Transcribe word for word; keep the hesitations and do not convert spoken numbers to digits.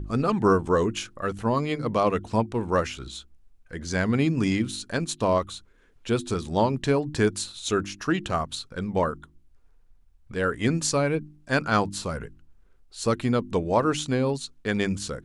A number of roach are thronging about a clump of rushes, examining leaves and stalks, just as long-tailed tits search treetops and bark. They are inside it and outside it, sucking up the water snails and insects.